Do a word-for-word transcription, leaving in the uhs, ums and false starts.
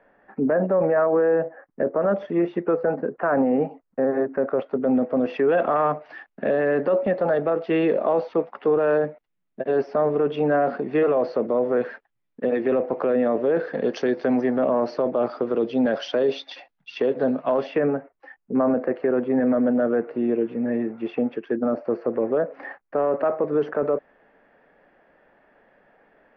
będą miały ponad trzydzieści procent taniej te koszty będą ponosiły, a dotknie to najbardziej osób, które są w rodzinach wieloosobowych, wielopokoleniowych, czyli tutaj mówimy o osobach w rodzinach sześć, siedem, osiem. Mamy takie rodziny, mamy nawet i rodziny dziesięcio czy jedenastoosobowe, to ta podwyżka do